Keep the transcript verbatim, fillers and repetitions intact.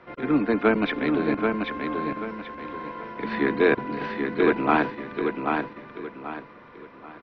You don't think very much of me, do you? Very much of me, do you? Very much of me, do you? If you did, if you did, do it live, do it live, do it live.